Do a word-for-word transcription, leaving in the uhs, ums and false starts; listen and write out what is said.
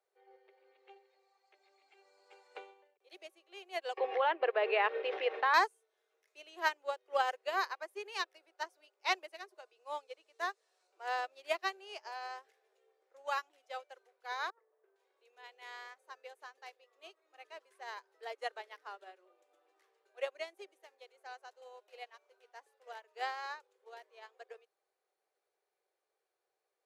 Jadi basically ini adalah kumpulan berbagai aktivitas pilihan buat keluarga. Apa sih ini aktivitas weekend? Biasanya kan suka bingung. Jadi kita uh, menyediakan nih uh, ruang hijau terbuka di mana sambil santai piknik mereka bisa belajar banyak hal baru. Mudah-mudahan sih bisa menjadi salah satu pilihan aktivitas keluarga buat yang berdomisili